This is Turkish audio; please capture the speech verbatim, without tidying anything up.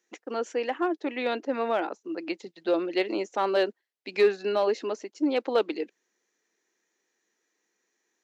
kınasıyla her türlü yöntemi var aslında geçici dönmelerin insanların bir gözünün alışması için yapılabilir.